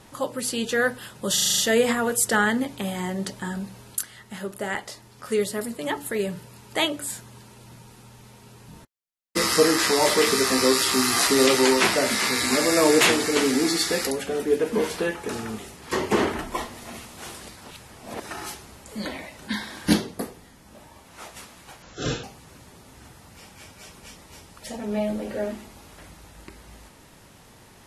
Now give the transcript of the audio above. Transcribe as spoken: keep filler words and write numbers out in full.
Difficult procedure. We'll show you how it's done, and um, I hope that clears everything up for you. Thanks. Footage from all sorts of different goats and see whatever works best. Because you never know which one's going to be an easy stick and which is going to be a difficult stick. And is that a manly grunt?